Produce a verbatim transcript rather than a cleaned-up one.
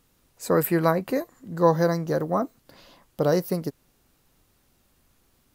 So if you like it, go ahead and get one. But I think it